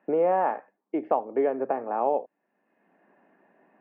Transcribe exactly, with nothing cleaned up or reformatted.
เนี่ยอีกสองเดือนจะแต่งแล้ว